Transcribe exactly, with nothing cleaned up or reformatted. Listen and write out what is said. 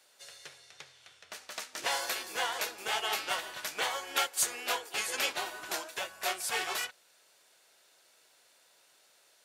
夏の泉を